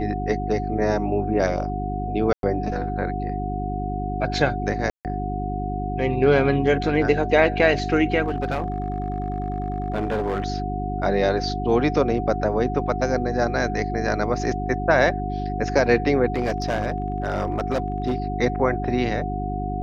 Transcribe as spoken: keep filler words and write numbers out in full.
एक एक नया मूवी आया न्यू एवेंजर करके, अच्छा देखा है? नहीं, न्यू एवेंजर तो नहीं देखा। क्या है, क्या स्टोरी, क्या कुछ बताओ। थंडरबोल्ट्स। अरे यार स्टोरी तो नहीं पता, वही तो पता करने जाना है, देखने जाना है, बस इस- इतना है। इसका रेटिंग वेटिंग अच्छा है, अ, मतलब ठीक एट पॉइंट थ्री है।